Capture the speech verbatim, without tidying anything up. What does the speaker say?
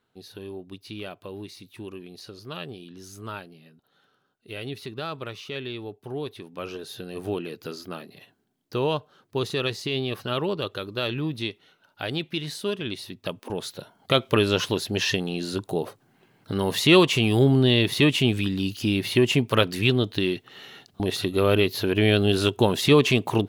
из своего бытия повысить уровень сознания или знания, и они всегда обращали его против божественной воли, это знание, то после рассеяния народа, когда люди, они перессорились ведь там просто, как произошло смешение языков, но все очень умные, все очень великие, все очень продвинутые, если говорить современным языком, все очень крутые,